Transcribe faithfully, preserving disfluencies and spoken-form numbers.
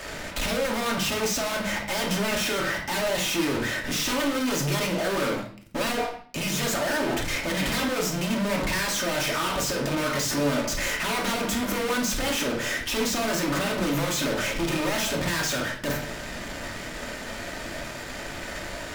K-Ron Chason, edge rusher, L S U. Sean Lee is getting older. Well, he's just old, and the Cowboys need more pass rush opposite DeMarcus Lawrence. How about a two-for-one special? Chason is incredibly versatile. He can rush the passer,